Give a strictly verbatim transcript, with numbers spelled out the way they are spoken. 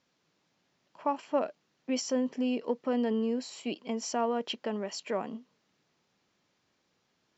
Crawford recently opened a new Sweet and Sour Chicken restaurant